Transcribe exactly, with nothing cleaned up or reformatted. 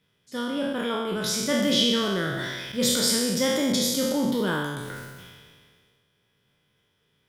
Història per la Universitat de Girona i especialitzat en gestió cultural.